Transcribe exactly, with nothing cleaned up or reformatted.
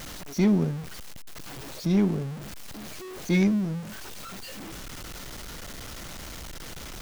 Силы, силы, силы.